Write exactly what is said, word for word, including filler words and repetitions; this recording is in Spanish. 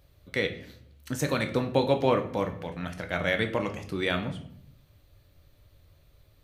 que se conecta un poco por, por, por nuestra carrera y por lo que estudiamos.